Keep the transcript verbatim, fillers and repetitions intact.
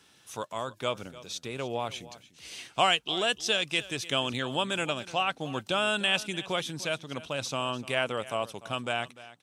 for our governor, the state of Washington. All right, let's uh, get this going here. One minute on the clock. When we're done asking the question, Seth, we're going to play a song, gather our thoughts. We'll come back.